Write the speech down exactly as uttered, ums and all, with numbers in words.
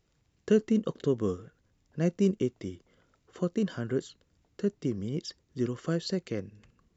thirteen October nineteen eighty, fourteen hundred thirty minutes zero five second